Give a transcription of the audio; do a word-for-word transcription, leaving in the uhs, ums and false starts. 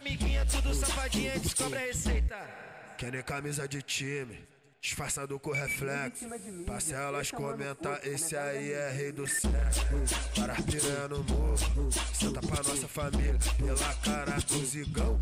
Amiguinha, tudo safadinha, descobre a receita. Quer nem camisa de time, disfarçado com reflexo. Parcelas comenta, esse aí é rei do sexo. Para as piranha no morro, senta pra nossa família, pela cara do zigão.